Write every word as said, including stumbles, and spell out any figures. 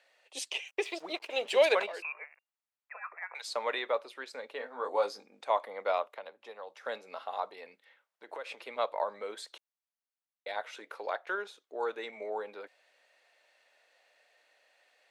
Just you can enjoy the cards. Somebody about this recently, I can't remember what it was, and talking about kind of general trends in the hobby, and the question came up: are most actually collectors, or are they more into?